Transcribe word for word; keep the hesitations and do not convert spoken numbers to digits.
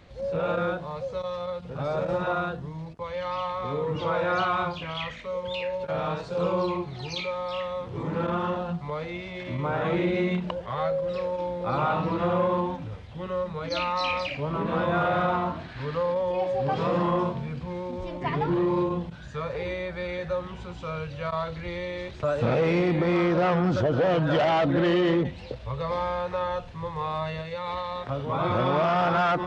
Sat Asat Asat Rupaya Rupaya Chaso Chaso Guna Guna Mai Mai Aguno Aguno Gunamaya Gunamaya Guno Guno Vibhu Vibhu Sa evedam susarjagre Sa evedam susarjagre Bhagavanatma mayaya Bhagavanatma